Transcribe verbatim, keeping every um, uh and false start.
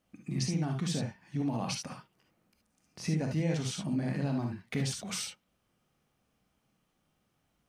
niin siinä on kyse Jumalasta. Siitä, että Jeesus on meidän elämän keskus.